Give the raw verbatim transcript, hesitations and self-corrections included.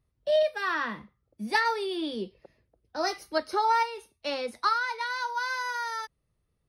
Eva, Zoe, Alex for Toys is on our way!